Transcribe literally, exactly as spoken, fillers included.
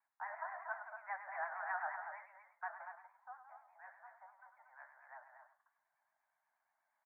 Además de su actividad creadora, Marcel participa en diversos centros y universidades.